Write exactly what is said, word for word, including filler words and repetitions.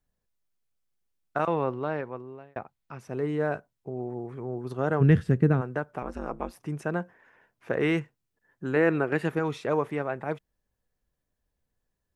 اه والله والله عسلية و- وصغيرة ونخشة كده، عندها بتاع مثلا أربعة وستين سنة. فايه اللي هي النغاشة فيها والشقاوة فيها بقى، انت عارف.